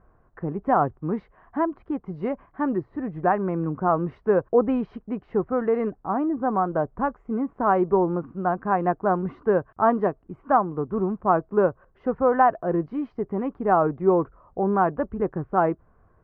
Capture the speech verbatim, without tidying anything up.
Kalite artmış, hem tüketici hem de sürücüler memnun kalmıştı. O değişiklik şoförlerin aynı zamanda taksinin sahibi olmasından kaynaklanmıştı. Ancak İstanbul'da durum farklı. Şoförler aracı işletene kira ödüyor. Onlar da plaka sahip.